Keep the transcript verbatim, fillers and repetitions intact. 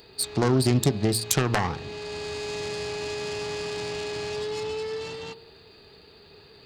flows into this turbine.